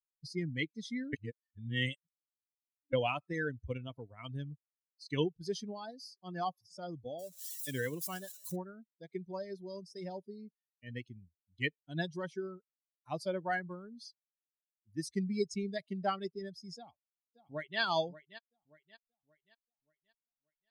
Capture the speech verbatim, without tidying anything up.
to see him make this year, and then go out there and put enough around him, skill position-wise, on the offensive side of the ball, and they're able to find that corner that can play as well and stay healthy, and they can get an edge rusher outside of Brian Burns, this can be a team that can dominate the N F C South. Right now, right now, right now, right now, right now, right now,